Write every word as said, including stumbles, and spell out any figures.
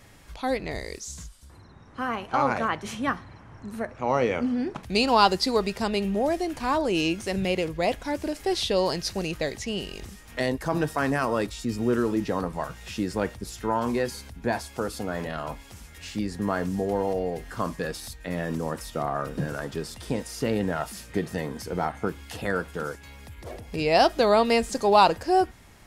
partners. Hi. Oh, Hi. God. Yeah. How are you? Mm-hmm. Meanwhile, the two were becoming more than colleagues and made it red carpet official in twenty thirteen. And come to find out, like, she's literally Joan of Arc. She's like the strongest, best person I know. She's my moral compass and North Star, and I just can't say enough good things about her character. Yep, the romance took a while to cook,